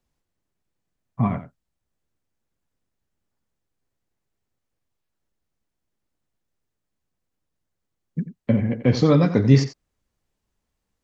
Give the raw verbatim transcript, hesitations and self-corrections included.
はい。えーえ、それはなんかディス